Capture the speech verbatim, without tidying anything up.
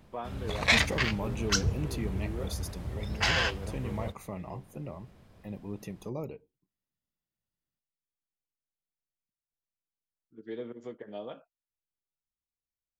Install the module into your macro system directory, turn your microphone off and on, and it will attempt to load it. ¿Prefieres eso que nada?